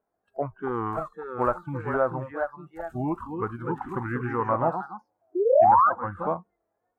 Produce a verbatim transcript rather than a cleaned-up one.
Je pense que pour l'action que j'ai eue avant ou autre, bah dites-vous que comme j'ai vu le jeu en avance, et merci encore une fois,